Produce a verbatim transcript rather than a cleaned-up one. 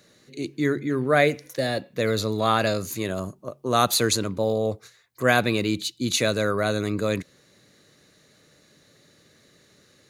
You're you're right that there was a lot of, you know, lobsters in a bowl grabbing at each each other rather than going.